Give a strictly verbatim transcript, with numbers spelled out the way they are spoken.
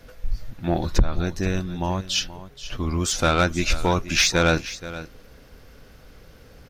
معتقده ماچ تو روز فقط یک بار بیشتر از